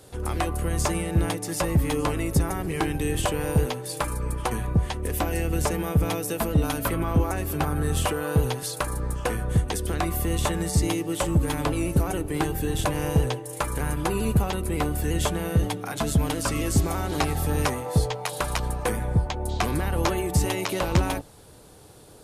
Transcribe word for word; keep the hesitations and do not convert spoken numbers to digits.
I'm your prince in your night to save you anytime you're in distress. Yeah. If I ever say my vows, they're for life. You're my wife and my mistress. Yeah. There's plenty fish in the sea, but you got me caught up in your fishnet. Got me caught up in your fishnet. I just wanna see a smile on your face. Yeah. No matter where you take it, I like